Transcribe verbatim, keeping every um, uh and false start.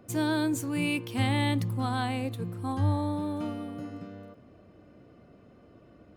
Reasons we can't quite recall.